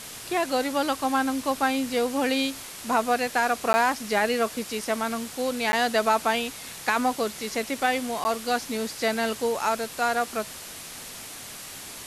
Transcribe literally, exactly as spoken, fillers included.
क्या गरीब लोक माननको पई जो भली भावरे तार प्रयास जारी रखी से न्याय देवाई काम कर अर्गस न्यूज़ चैनल को और तार